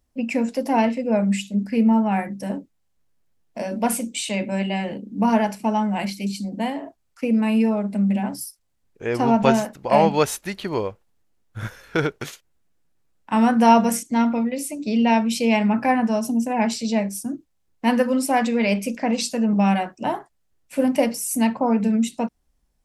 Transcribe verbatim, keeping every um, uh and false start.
Bir köfte tarifi görmüştüm. Kıyma vardı. Ee, basit bir şey böyle. Baharat falan var işte içinde. Kıymayı yoğurdum biraz. E, bu basit Tavada ama e, basit değil ki bu. ama daha basit ne yapabilirsin ki? İlla bir şey yani makarna da olsa mesela haşlayacaksın. Ben de bunu sadece böyle eti karıştırdım baharatla. Fırın tepsisine koydum. İşte